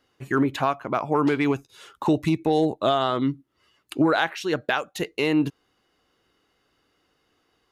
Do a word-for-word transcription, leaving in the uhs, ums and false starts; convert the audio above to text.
hear me talk about horror movie with cool people. Um, we're actually about to end